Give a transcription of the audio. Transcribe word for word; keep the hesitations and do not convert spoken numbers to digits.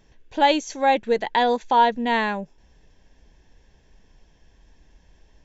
Place red with L five now.